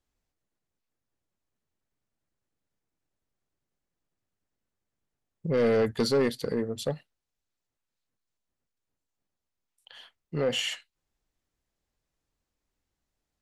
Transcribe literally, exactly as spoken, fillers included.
آه، الجزائر تقريبا صح؟ ماشي.